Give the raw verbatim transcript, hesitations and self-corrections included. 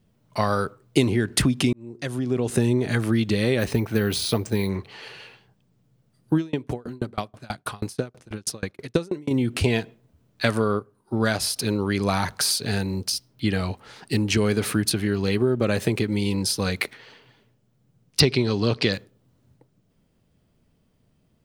are in here tweaking every little thing every day. I think there's something really important about that concept, that it's like, it doesn't mean you can't ever rest and relax and, you know, enjoy the fruits of your labor. But I think it means like taking a look at